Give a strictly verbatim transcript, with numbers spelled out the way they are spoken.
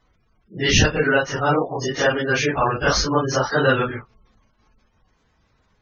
Des chapelles latérales ont été aménagées par le percement des arcades aveugles.